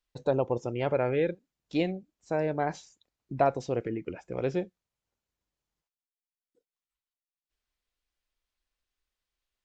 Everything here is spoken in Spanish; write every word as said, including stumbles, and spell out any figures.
Esta es la oportunidad para ver quién sabe más datos sobre películas, ¿te parece?